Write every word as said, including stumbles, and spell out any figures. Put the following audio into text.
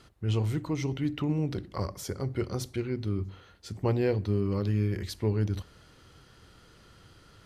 Mais genre, vu qu'aujourd'hui, tout le monde a- s'est un peu inspiré de cette manière d'aller explorer des trucs.